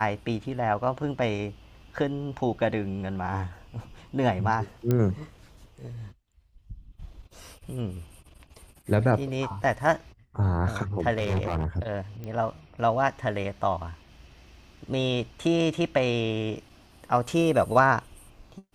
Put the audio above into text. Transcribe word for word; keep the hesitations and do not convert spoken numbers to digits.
ปลายปีที่แล้วก็เพิ่งไปขึ้นภูกระดึงกันมา เหนื่อยมาก อืม อืม แล้วแบบ ทีนี้แต่ถ้าอ่าเออครับผมทะเลยังก่อนนะครับ เออนี่เราเราว่าทะเลต่อ มีที่ที่ไปเอาที่แบบว่า